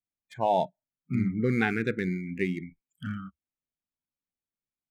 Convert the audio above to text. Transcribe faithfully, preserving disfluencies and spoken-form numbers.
ชอบอืมรุ่นนั้นน่าจะเป็น Dream อา